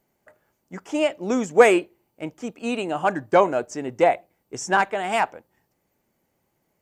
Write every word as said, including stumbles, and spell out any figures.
You can't lose weight and keep eating one hundred donuts in a day. It's not going to happen.